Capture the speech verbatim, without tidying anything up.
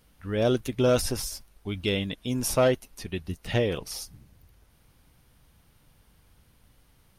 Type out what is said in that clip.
With reality glasses, we gain insight to the details.